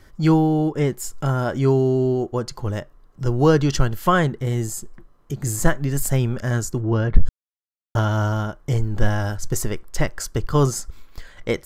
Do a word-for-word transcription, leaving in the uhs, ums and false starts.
Your it's uh your what do you call it? The word you're trying to find is exactly the same as the word uh in the specific text, because it's